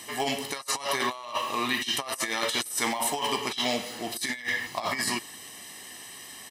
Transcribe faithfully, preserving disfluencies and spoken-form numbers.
Vom putea scoate la licitație acest semafor după ce vom obține avizul